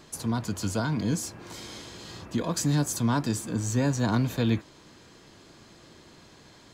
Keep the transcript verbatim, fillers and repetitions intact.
Tomate zu sagen ist, die Ochsenherztomate ist sehr, sehr anfällig